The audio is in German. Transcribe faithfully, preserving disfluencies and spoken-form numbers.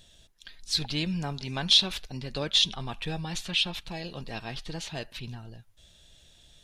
Zudem nahm die Mannschaft an der Deutschen Amateurmeisterschaft teil und erreichte das Halbfinale.